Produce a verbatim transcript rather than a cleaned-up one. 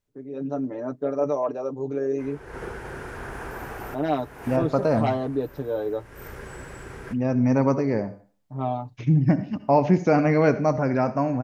क्योंकि इंसान मेहनत करता है तो और ज्यादा भूख लगेगी, है ना, तो यार उससे पता है, खाया भी अच्छा जाएगा। यार मेरा पता क्या है। हाँ। ऑफिस से आने के बाद इतना थक जाता हूँ